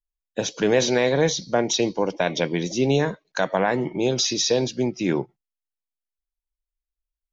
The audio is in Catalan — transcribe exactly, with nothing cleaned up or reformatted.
Els primers negres van ser importats a Virgínia cap a l'any mil sis-cents vint-i-u.